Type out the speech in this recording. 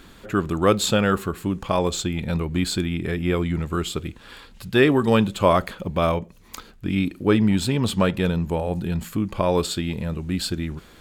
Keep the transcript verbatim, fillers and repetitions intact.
Director of the Rudd Center for Food Policy and Obesity at Yale University. Today we're going to talk about the way museums might get involved in food policy and obesity.